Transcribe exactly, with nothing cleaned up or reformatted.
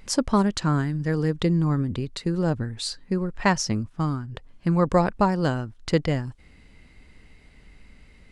Once upon a time there lived in Normandy two lovers who were passing fond, and were brought by love to death.